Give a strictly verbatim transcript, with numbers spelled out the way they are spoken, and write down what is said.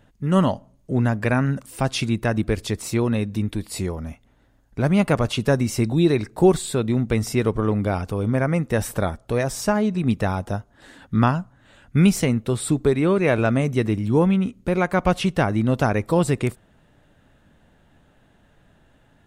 Non ho una gran facilità di percezione e di intuizione. La mia capacità di seguire il corso di un pensiero prolungato e meramente astratto è assai limitata, ma mi sento superiore alla media degli uomini per la capacità di notare cose che